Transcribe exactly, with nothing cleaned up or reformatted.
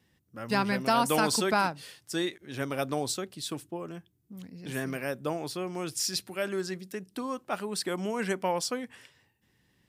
Ben, puis moi, en même temps, sans coupable. Tu sais, j'aimerais donc ça qu'ils souffrent pas, là. Oui, j'aimerais sais. donc ça. Moi, si je pourrais les éviter de tout par où ce que moi, j'ai passé...